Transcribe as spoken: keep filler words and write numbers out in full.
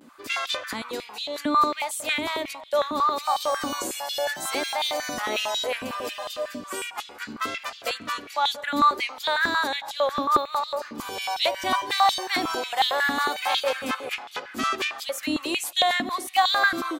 Año mil novecientos setenta y tres, veinticuatro de mayo, fecha tan memorable, pues viniste buscando